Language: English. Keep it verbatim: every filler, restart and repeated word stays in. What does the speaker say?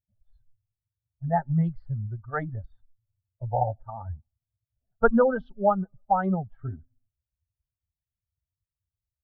And that makes him the greatest of all time. But notice one final truth.